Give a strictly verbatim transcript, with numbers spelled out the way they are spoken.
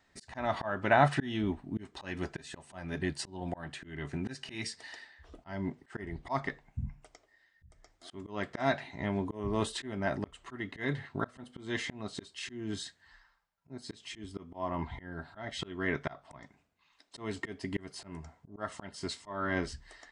it's kind of hard, but after you we've played with this, you'll find that it's a little more intuitive. In this case, I'm creating pocket. So we'll go like that, and we'll go to those two, and that looks pretty good. Reference position, let's just choose, let's just choose the bottom here, actually right at that point. It's always good to give it some reference as far as